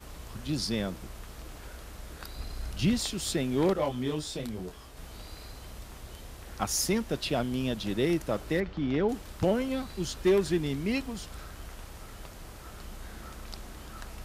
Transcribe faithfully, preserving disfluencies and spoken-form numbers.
dizendo: disse o Senhor ao meu Senhor: assenta-te à minha direita até que eu ponha os teus inimigos